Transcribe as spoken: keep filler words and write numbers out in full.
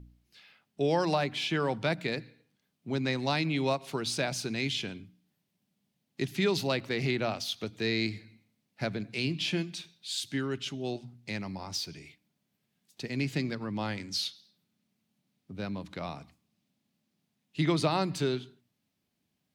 Or like Cheryl Beckett, when they line you up for assassination, it feels like they hate us, but they have an ancient spiritual animosity to anything that reminds them of God. He goes on to